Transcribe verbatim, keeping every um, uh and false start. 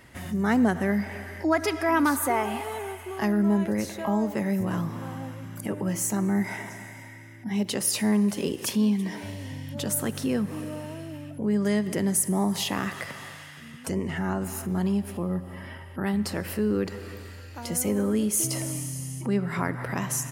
My mother... What did Grandma say? I remember it all very well. It was summer. I had just turned eighteen, just like you. We lived in a small shack. Didn't have money for rent or food. To say the least, we were hard-pressed.